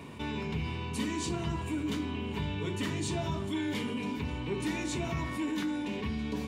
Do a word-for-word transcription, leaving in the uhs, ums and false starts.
Deja vu, deja vu, deja vu.